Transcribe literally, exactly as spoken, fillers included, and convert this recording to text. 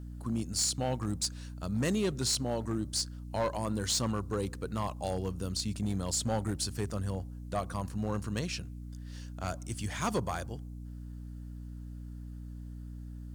We meet in small groups. Uh, many of the small groups are on their summer break, but not all of them. So you can email small groups at faith on hill dot com for more information. Uh, if you have a Bible,